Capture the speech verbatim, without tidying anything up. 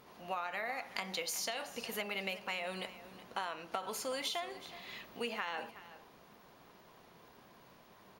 water and dish soap because I'm going to make my own um, bubble solution. We have